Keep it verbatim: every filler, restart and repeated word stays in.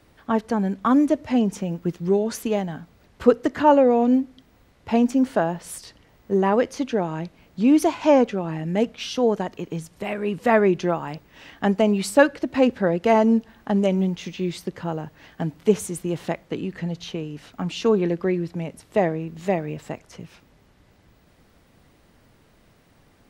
I've done an underpainting with raw sienna. Put the colour on, painting first, allow it to dry, use a hairdryer, make sure that it is very, very dry, and then you soak the paper again and then introduce the colour. And this is the effect that you can achieve. I'm sure you'll agree with me, it's very, very effective.